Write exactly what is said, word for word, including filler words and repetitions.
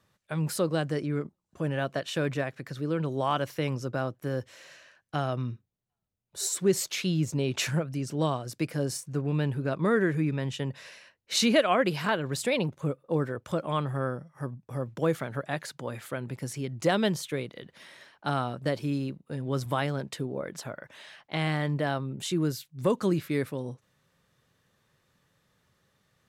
I'm so glad that you pointed out that show, Jack, because we learned a lot of things about the um, Swiss cheese nature of these laws, because the woman who got murdered, who you mentioned, she had already had a restraining order put on her her her boyfriend, her ex-boyfriend, because he had demonstrated uh, that he was violent towards her. And um, she was vocally fearful